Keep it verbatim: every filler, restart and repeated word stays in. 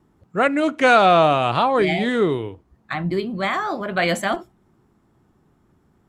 Ranuka, how are Yes, you? I'm doing well. What about yourself?